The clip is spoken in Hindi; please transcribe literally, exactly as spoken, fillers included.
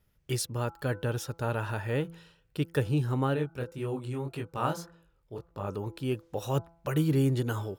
इस बात का डर सता रहा है कि कहीं हमारे प्रतियोगियों के पास उत्पादों की एक बहुत बड़ी रेंज न हो।